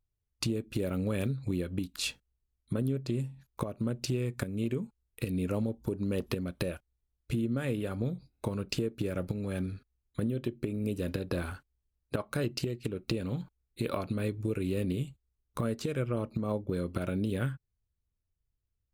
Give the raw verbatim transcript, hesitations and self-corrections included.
tye pyerangwen wiye abic manyuti kot matye ka ngido eni romo pud medde matek. Pii ma iyamo kono tye pyerabungwen manyuti piny ngic adada dok ka itye ki lutino i ot ma ibuto iye ni kon icit i rot ma ogweo barania